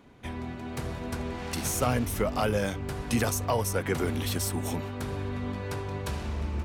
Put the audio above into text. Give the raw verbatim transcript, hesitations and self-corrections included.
Design für alle, die das Außergewöhnliche suchen.